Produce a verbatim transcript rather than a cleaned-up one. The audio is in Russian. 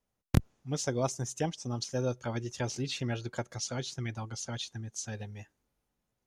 Мы согласны с тем, что нам следует проводить различия между краткосрочными и долгосрочными целями.